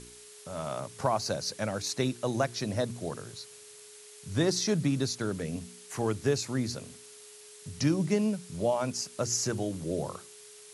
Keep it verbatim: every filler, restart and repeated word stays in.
uh, process and our state election headquarters. This should be disturbing for this reason. Dugin wants a civil war.